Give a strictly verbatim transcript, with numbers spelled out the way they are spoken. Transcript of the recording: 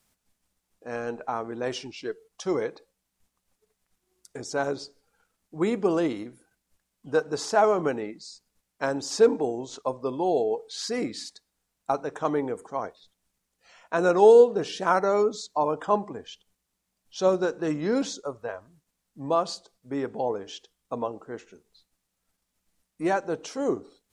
and our relationship to it, it says, we believe that the ceremonies and symbols of the law ceased at the coming of Christ, and that all the shadows are accomplished, so that the use of them must be abolished among Christians. Yet the truth